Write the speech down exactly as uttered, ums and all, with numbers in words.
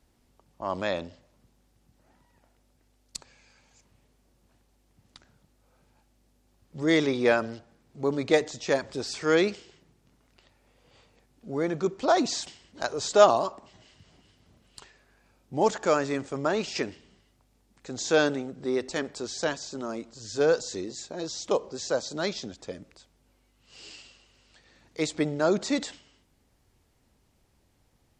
Amen. Really, um, when we get to chapter three, we're in a good place at the start. Mordecai's information concerning the attempt to assassinate Xerxes has stopped the assassination attempt. It's been noted